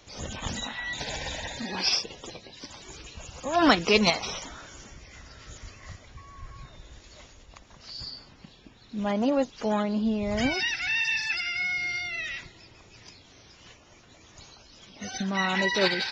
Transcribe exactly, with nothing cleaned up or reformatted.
We'll shake it. Oh my goodness. Money was born here. His mom is over